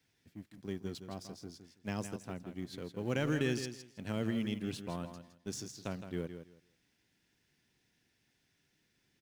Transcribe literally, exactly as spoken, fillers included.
If you've completed those processes, now's the time to do so. But whatever it is and however you need to respond, this is the time to do it.